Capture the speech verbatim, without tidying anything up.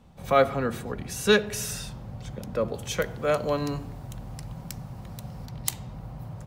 five hundred forty-six, just gonna double check that one.